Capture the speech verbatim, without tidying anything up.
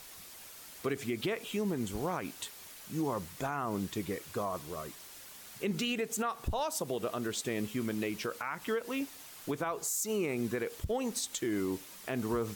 But if you get humans right, you are bound to get God right. Indeed, it's not possible to understand human nature accurately without seeing that it points to and reveals